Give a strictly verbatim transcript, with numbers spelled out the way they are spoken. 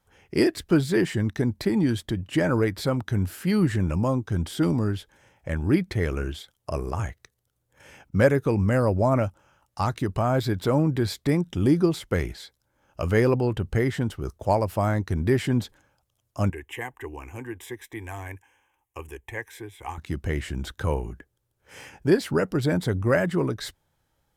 Its position continues to generate some confusion among consumers and retailers alike. Medical marijuana occupies its own distinct legal space, available to patients with qualifying conditions under Chapter one hundred sixty-nine of the Texas Occupations Code. This represents a gradual expansion